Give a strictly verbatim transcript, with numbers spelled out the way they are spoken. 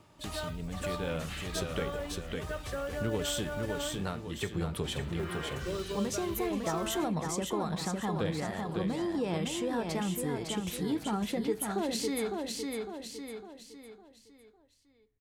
事情，你们觉得是对的，是对的。如果是，如果是，那也就不用做兄弟，不用做兄弟。我们现在饶恕了某些过往伤害我们的人，我们也需要这样子去提防，甚至测试。